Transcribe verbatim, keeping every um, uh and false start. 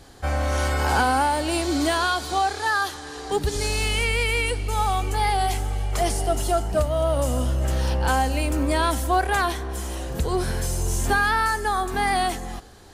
Άλλη μια φορά που πνίγομαι μες στο πιωτό, άλλη μια φορά που σάνομαι